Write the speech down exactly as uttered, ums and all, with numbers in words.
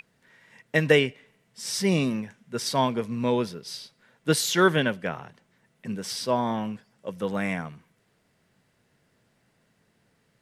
And they sing the song of Moses, the servant of God, and the song of the Lamb.